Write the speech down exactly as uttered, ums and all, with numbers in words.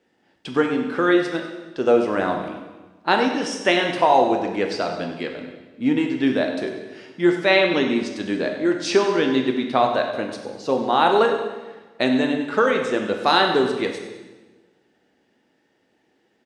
to bring encouragement to those around me. I need to stand tall with the gifts I've been given. You need to do that too. Your family needs to do that. Your children need to be taught that principle. So model it and then encourage them to find those gifts.